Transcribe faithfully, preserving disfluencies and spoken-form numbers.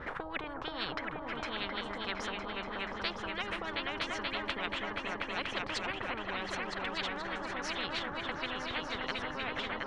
Food indeed, continued Missus Gibson. Taking no further notice of the interruption, except to strengthen the words into which Roland's speech had been intended as it were in